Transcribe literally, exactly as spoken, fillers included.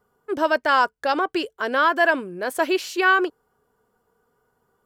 भवता कमपि अनादरं न सहिष्यामि।